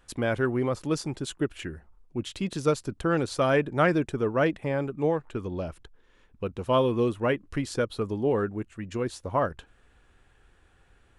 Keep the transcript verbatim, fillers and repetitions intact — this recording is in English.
this matter we must listen to Scripture, which teaches us to turn aside neither to the right hand nor to the left, but to follow those right precepts of the Lord which rejoice the heart.